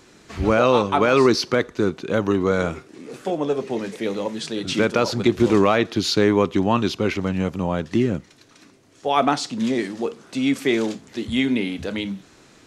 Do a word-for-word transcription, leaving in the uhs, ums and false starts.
Well, well respected everywhere. Former Liverpool midfielder, obviously achieved. That doesn't give you the right to say what you want, especially when you have no idea. Well, I'm asking you, what do you feel that you need? I mean,